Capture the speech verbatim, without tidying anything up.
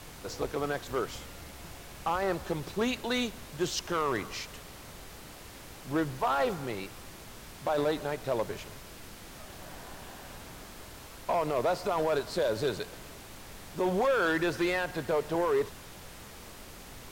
Let's look at the next verse. I am completely discouraged. Revive me by late night television. Oh no, that's not what it says, is it? The Word is the antidote to worry.